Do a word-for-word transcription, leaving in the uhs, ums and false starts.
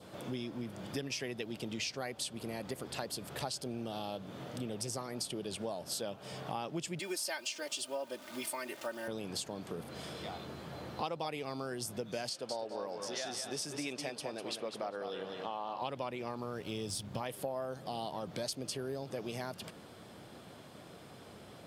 We, we've demonstrated that we can do stripes. We can add different types of custom, uh, you know, designs to it as well. So, uh, which we do with satin stretch as well, but we find it primarily in the Stormproof. Got it. Auto body armor is the best of all worlds. This yeah, is yeah. this is this the is intense the one that we spoke about earlier. Uh, auto body armor is by far uh, our best material that we have to